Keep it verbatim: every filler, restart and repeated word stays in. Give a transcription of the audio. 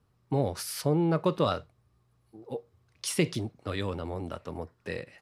もうそんなことは、お奇跡のようなもんだと思って